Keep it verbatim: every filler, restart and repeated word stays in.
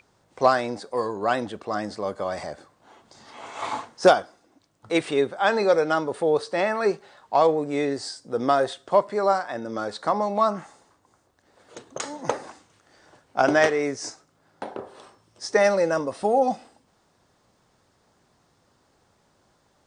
planes or a range of planes like I have. So if you've only got a number four Stanley, I will use the most popular and the most common one, and that is Stanley number four.